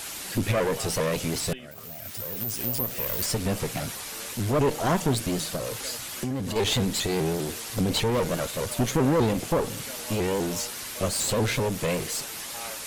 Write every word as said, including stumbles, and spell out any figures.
compare it to, say, like Houston or Atlanta. It was, it was up there. It was significant. What it offers these folks, in addition to the material benefits, which were really important, is a social base.